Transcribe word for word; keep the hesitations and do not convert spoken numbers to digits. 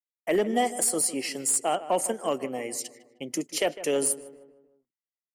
Alumni associations are often organized into chapters